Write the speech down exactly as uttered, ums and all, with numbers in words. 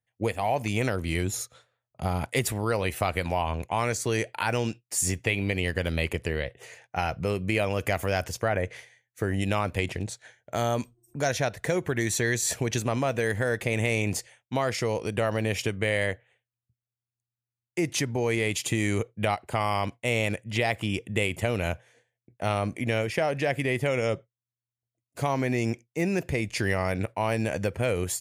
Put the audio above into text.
with all the interviews. Uh, it's really fucking long. Honestly, I don't think many are going to make it through it. Uh, but be on the lookout for that this Friday for you non-patrons. Um, got to shout out the co-producers, which is my mother, Hurricane Haynes, Marshall, the Dharma Initiative Bear, it's your boy H two dot com, and Jackie Daytona. Um, you know, shout out Jackie Daytona commenting in the Patreon on the post